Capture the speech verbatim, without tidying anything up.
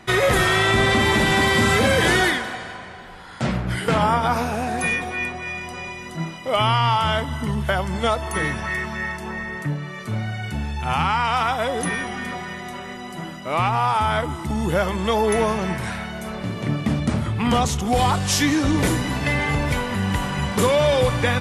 I who have nothing, I, I who have no one, must watch you go down.